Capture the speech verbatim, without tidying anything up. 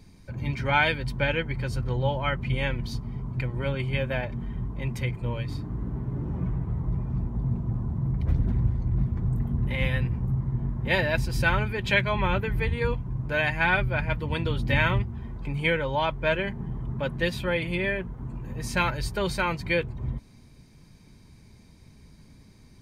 In drive, it's better because of the low R P Ms. You can really hear that intake noise. And yeah, that's the sound of it. Check out my other video that I have. I have the windows down. You can hear it a lot better. But this right here, it sound it still sounds good.